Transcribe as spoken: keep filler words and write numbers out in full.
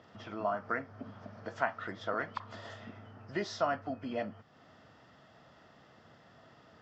to the library, the factory, sorry. This side will be empty.